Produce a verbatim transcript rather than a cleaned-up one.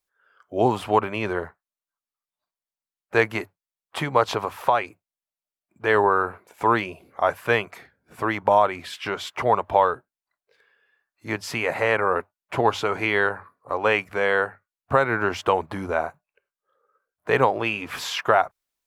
Wolves wouldn't either. They'd get too much of a fight. There were three, I think, three bodies just torn apart. You'd see a head or a torso here, a leg there. Predators don't do that. They don't leave scrap